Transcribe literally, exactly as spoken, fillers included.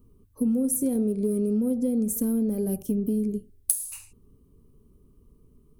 Humusi ya milioni moja ni sawa na laki mbili.